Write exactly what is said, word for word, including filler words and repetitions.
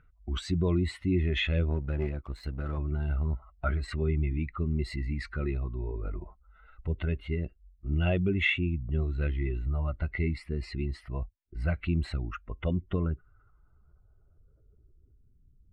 Už si bol istý, že šéf ho berie ako seberovného a že svojimi výkonmi si získal jeho dôveru. Po tretie, v najbližších dňoch zažije znova také isté svinstvo, za kým sa už po tomto lete